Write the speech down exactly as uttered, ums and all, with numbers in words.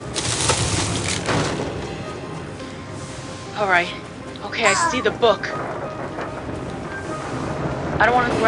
Alright. Okay, I see the book. I don't want to